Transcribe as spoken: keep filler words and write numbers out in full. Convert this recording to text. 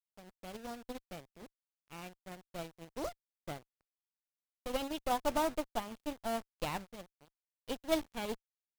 from twelve one to twenty and from twelve two to twelve. So when we talk about the function of gap junctions, it will help